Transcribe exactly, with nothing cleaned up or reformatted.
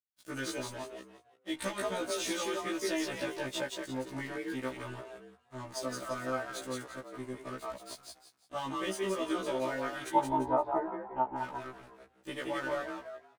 So this one. It comes with it should always be the same, but definitely check the multimeter if you don't want to um, start a fire or destroy your pretty good fire spots. Um, basically what I'll do is I'll wire each one of these out here, not that one. If you get wired out,